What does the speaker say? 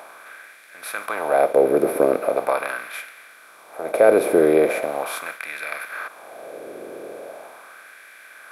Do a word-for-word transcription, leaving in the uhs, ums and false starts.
and simply wrap over the front of the butt ends. For the caddis variation, we'll snip these off.